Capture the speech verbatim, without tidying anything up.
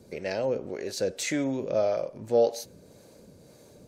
Now it's a two uh, volts